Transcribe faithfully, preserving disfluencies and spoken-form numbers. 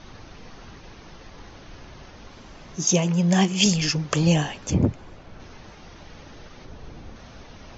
Я ненавижу блять